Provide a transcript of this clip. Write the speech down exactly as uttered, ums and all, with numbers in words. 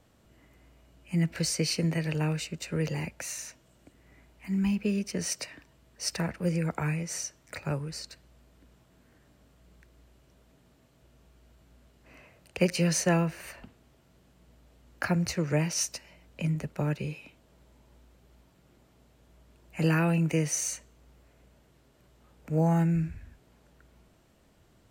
in a position that allows you to relax. And maybe just start with your eyes closed. Let yourself come to rest in the body, allowing this warm